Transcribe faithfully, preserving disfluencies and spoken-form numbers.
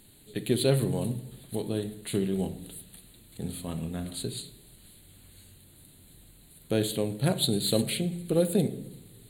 it gives everyone what they truly want in the final analysis, based on perhaps an assumption, but I think